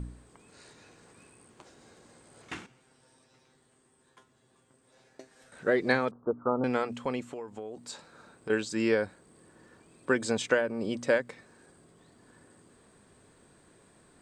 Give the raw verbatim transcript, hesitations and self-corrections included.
Right now it's just running on twenty-four volts. There's the uh, Briggs and Stratton E-Tech.